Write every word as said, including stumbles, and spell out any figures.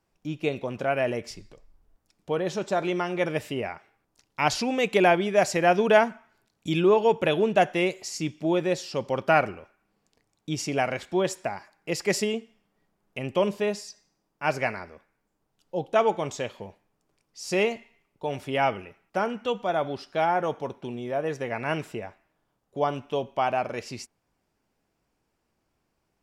y que encontrara el éxito. Por eso Charlie Munger decía: asume que la vida será dura y luego pregúntate si puedes soportarlo. Y si la respuesta es que sí, entonces has ganado. Octavo consejo: sé confiable, tanto para buscar oportunidades de ganancia, cuanto para resistir